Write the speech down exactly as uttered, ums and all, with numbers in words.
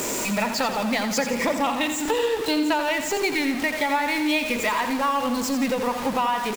in braccio a Fabiano, non so che cosa avesse pensato, e subito iniziò a chiamare i miei che arrivavano subito preoccupati.